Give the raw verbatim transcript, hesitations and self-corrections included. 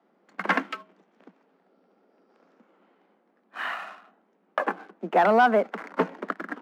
You gotta love it.